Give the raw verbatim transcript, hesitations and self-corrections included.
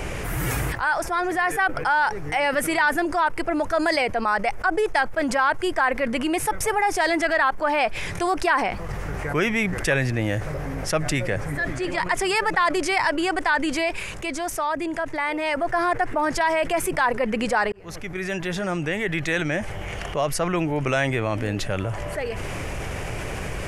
उस्मान मुज़ार साहब, वज़ीर आज़म को आपके ऊपर मुकम्मल एतमाद है, अभी तक पंजाब की कारकर्दगी में सबसे बड़ा चैलेंज अगर आपको है तो वो क्या है? कोई भी चैलेंज नहीं है, सब ठीक है। सब ठीक है। अच्छा ये बता दीजिए, अभी ये बता दीजिए कि जो सौ दिन का प्लान है वो कहाँ तक पहुँचा है, कैसी कारकर्दगी जा रही है? उसकी प्रेजेंटेशन हम देंगे डिटेल में, तो आप सब लोगों को बुलाएंगे वहाँ पे इंशाल्लाह। सही है।